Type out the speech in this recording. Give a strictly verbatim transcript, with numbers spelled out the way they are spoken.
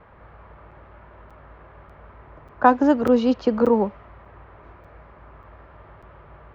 как загрузить игру